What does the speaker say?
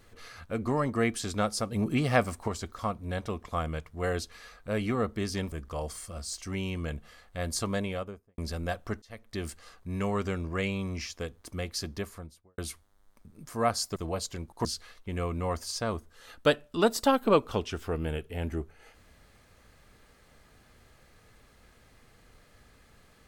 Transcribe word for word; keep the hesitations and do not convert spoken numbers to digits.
Uh, growing grapes is not something, we have, of course, a continental climate, whereas uh, Europe is in the Gulf uh, Stream and, and so many other things, and that protective northern range that makes a difference, whereas for us, the, the western course, you know, north-south. But let's talk about culture for a minute, Andrew.